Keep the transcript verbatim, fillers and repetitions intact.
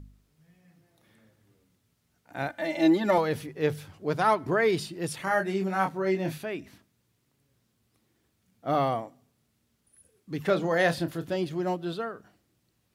Uh, and, and, you know, if, if without grace, it's hard to even operate in faith. Uh, because we're asking for things we don't deserve.